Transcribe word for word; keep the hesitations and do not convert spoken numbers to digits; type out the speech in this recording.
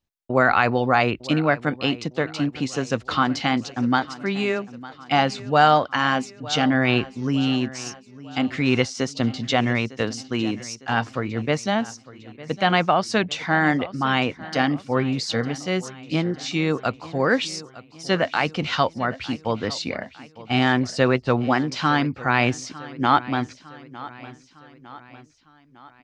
where I will write anywhere from eight to thirteen pieces of content a month for you, as well as generate leads and create a system to generate those leads uh, for your business. But then I've also turned my done for you services into a course so that I could help more people this year. And so it's a one-time price, not monthly.